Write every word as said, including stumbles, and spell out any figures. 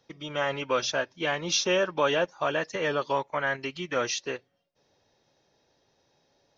بی معنی باشد، یعنی شعر باید حالت القا کنندگی داشته